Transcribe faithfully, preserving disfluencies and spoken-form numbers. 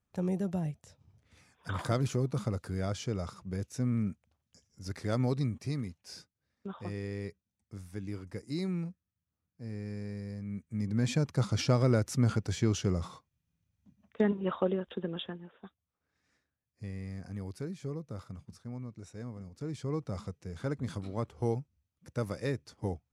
תמיד הבית. אני חייב לשאול אותך על הקריאה שלך. בעצם זו קריאה מאוד אינטימית. נכון. אה, ולרגעים אה, נדמה שאת ככה שרה לעצמך את השיר שלך. כן, יכול להיות שזה מה שאני עושה. אה, אני רוצה לשאול אותך, אנחנו צריכים עוד מעט לסיים, אבל אני רוצה לשאול אותך, את חלק מחבורת הו, כתב העת הו,